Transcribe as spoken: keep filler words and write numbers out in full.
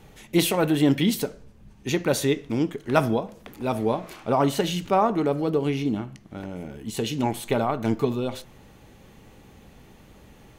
Et sur la deuxième piste, j'ai placé donc la voix. La voix. Alors il ne s'agit pas de la voix d'origine, hein. euh, il s'agit dans ce cas-là d'un cover.